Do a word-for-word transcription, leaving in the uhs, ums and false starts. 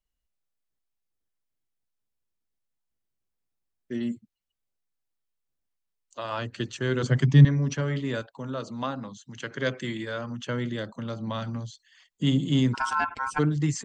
Sí. Ay, qué chévere. O sea que tiene mucha habilidad con las manos, mucha creatividad, mucha habilidad con las manos. Y, y entonces el diseño